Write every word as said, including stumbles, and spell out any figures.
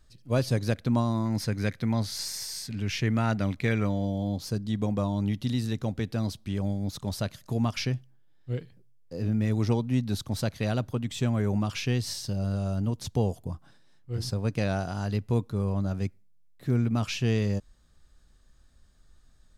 Ouais, c'est exactement, c'est exactement le schéma dans lequel on s'est dit, bon, ben, on utilise les compétences, puis on se consacre qu'au marché. Oui. Mais aujourd'hui, de se consacrer à la production et au marché, c'est un autre sport, quoi. Oui. C'est vrai qu'à à l'époque, on n'avait que le marché.